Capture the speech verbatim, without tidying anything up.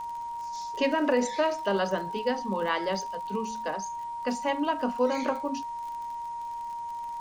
Queden restes de les antigues muralles etrusques que sembla que foren reconstruïdes.